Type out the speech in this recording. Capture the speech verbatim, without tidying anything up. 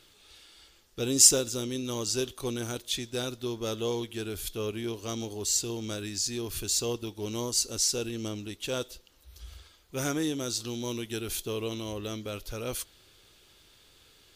بر این سرزمین نازل کنه هرچی درد و بلا و گرفتاری و غم و غصه و مریضی و فساد و گناس از سر این مملکت و همه مظلومان و گرفتاران عالم برطرف.